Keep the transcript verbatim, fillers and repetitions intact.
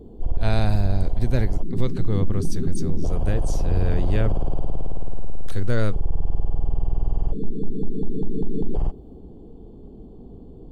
А, Виталик, вот какой вопрос тебе хотел задать. Я, когда...